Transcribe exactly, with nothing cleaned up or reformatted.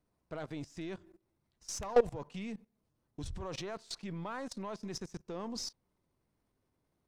para vencer, salvo aqui os projetos que mais nós necessitamos,